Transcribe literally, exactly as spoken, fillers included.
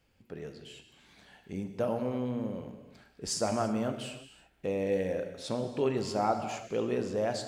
empresas. Então, esses armamentos é, são autorizados pelo Exército